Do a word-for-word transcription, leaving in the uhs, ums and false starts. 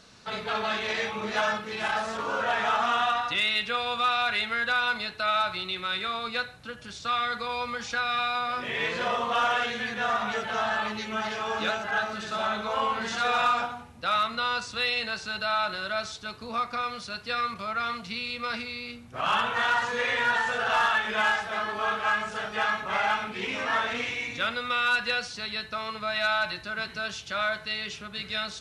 Tejo varimrdam yata vinimayo yatra tusargo mrsha. Tejo varimrdam yata vinimayo yatra tusargo mrsha. Damna svena sadana rasta kuhakam satyam param dhimahi. Damna svena sadana rasta kuhakam satyam param dhimahi. Janmadhyasya yaton vayaditaratas charteshva vigyan